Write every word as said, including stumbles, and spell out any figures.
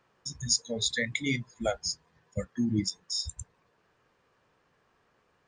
This is constantly in flux for two reasons.